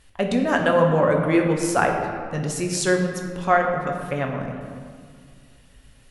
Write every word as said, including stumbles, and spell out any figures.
I do not know a more agreeable sight than to see servants part of a family.